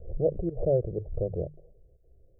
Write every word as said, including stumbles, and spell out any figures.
What do you say to this project?